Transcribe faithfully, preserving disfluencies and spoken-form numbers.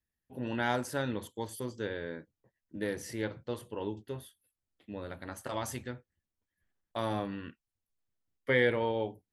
como una alza en los costos de, de ciertos productos, como de la canasta básica. Um, pero